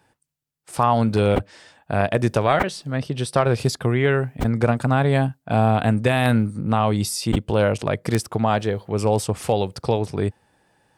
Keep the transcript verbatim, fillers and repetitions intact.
found uh, uh, Eddie Tavares when he just started his career in Gran Canaria. Uh, and then now you see players like Krist Komadze, who was also followed closely